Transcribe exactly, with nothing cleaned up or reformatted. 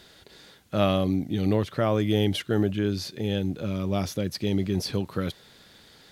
Um, you know, North Crowley game, scrimmages, and uh, last night's game against Hillcrest.